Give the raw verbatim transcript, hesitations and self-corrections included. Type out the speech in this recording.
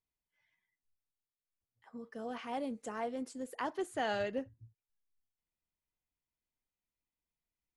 And we'll go ahead and dive into this episode.